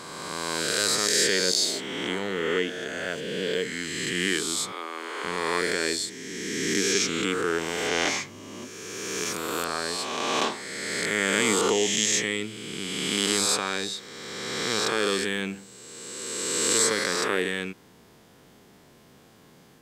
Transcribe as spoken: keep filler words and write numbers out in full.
Tie those in, just like I tied in